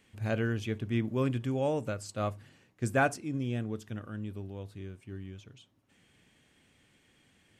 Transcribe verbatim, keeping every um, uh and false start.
competitors. You have to be willing to do all of that stuff because that's in the end what's going to earn you the loyalty of your users.